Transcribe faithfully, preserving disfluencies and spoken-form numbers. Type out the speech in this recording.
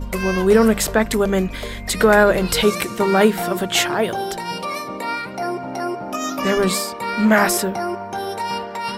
When we don't expect women to go out and take the life of a child. There was massive